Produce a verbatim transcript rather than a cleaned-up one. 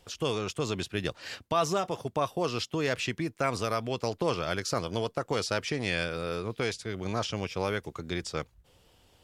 Что, что за беспредел? По запаху похоже, что и общепит там заработал тоже. Александр, ну вот такое сообщение, ну то есть как бы нашему человеку, как говорится...